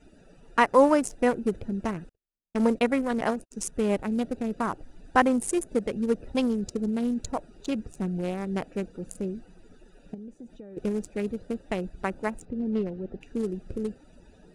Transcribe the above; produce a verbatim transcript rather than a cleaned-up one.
I always felt you'd come back, and when everyone else despaired, I never gave up, but insisted that you were clinging to the main-top jib somewhere in that dreadful sea." And Missus Joe illustrated her faith by grasping Emile with a truly